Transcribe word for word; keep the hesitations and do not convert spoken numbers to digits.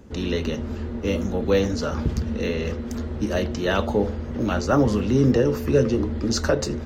dileke ngokwenza i-I D yakho ungazange uzulinde ufika nje ngesikhathi